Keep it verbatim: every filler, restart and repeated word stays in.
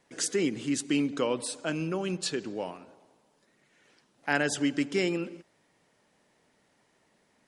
sixteen, he's been God's anointed one. And as we begin